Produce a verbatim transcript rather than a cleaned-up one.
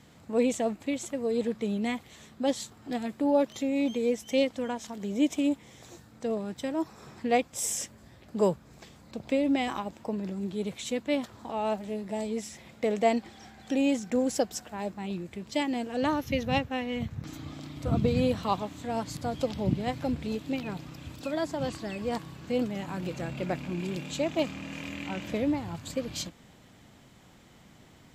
वही सब फिर से वही रूटीन है। बस टू और थ्री डेज़ थे, थोड़ा सा बिज़ी थी, तो चलो लेट्स गो। तो फिर मैं आपको मिलूँगी रिक्शे पे। और guys till then please do subscribe my YouTube channel. अल्लाह हाफिज़, बाय बाय। तो अभी हाफ रास्ता तो हो गया है कंप्लीट मेरा, थोड़ा सा बस रह गया, फिर मैं आगे जाके बैठूँगी रिक्शे पे और फिर मैं आपसे रिक्शे